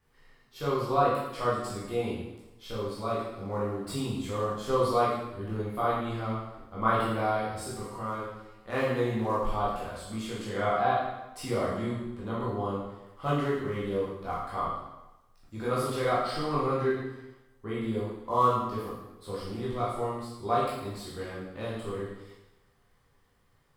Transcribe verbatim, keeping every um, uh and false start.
Shows like Charge It to the Game, shows like The Morning Routine, shows like You're Doing Fine, Mija, A Mike and I, A Sip of Crime, and many more podcasts. Be sure to check it out at T R U, the number one, hundred radio dot com. You can also check out True one hundred Radio on different social media platforms like Instagram and Twitter.